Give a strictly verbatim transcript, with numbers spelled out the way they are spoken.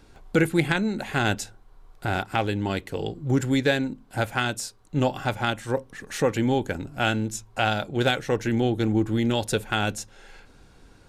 But if we hadn't had uh, Alan Michael, would we then have had not have had Ro- Rhodri Morgan? And uh, without Rhodri Morgan, would we not have had